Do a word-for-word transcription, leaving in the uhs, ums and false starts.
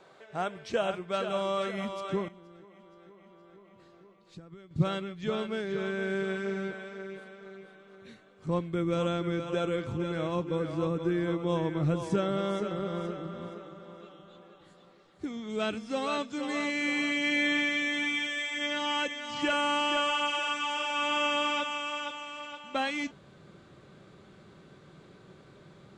هم کربلاییت کن. شب پنجمه خوام ببرم در خونه آقازاده امام حسن، ورزاق می عجب بیت